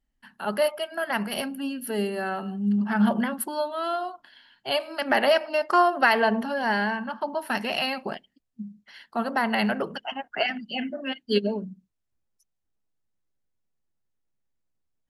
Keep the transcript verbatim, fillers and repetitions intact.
Ở cái cái nó làm cái em vê về um, Hoàng hậu Nam Phương á. Em em bài đấy em nghe có vài lần thôi à, nó không có phải cái e của em. Còn cái bài này nó đụng cái e của em em có nghe nhiều.